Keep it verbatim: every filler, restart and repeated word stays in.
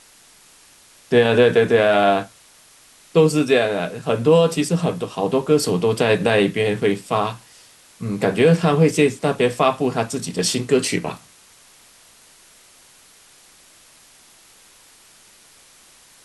对啊，对对对啊，都是这样的。很多其实很多好多歌手都在那一边会发，嗯，感觉他会在那边发布他自己的新歌曲吧。